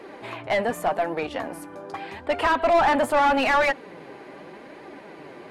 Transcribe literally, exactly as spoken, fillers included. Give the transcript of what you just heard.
in the southern regions. The capital and the surrounding area